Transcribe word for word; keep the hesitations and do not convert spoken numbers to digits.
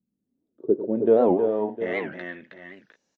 Click window and, and, and